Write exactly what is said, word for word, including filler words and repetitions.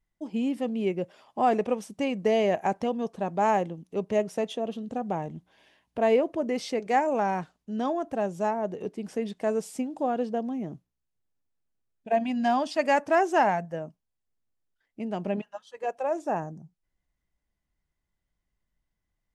Horrível, amiga. Olha, para você ter ideia, até o meu trabalho, eu pego sete horas no trabalho. Para eu poder chegar lá não atrasada, eu tenho que sair de casa às cinco horas da manhã. Para mim não chegar atrasada. Então, para mim não chegar atrasada.